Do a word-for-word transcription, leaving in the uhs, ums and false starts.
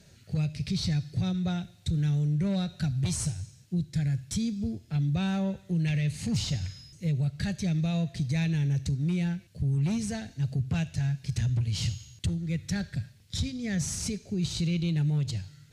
kuhakikisha kwamba tunaondoa kabisa utaratibu ambao unarefusha e, wakati ambao kijana anatumia kuuliza na kupata kitambulisho. Tungetaka chini ya siku ishirini na moja